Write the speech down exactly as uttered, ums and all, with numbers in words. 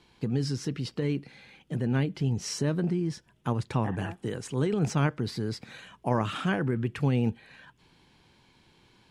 At Mississippi State in the nineteen seventies, I was taught uh-huh. about this. Leyland cypresses are a hybrid between